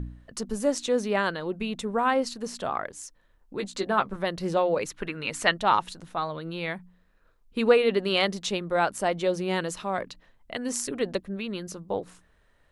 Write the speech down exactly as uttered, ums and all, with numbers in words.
To possess Josiana would be to rise to the stars, which did not prevent his always putting the ascent off to the following year. He waited in the antechamber outside Josiana's heart, and this suited the convenience of both.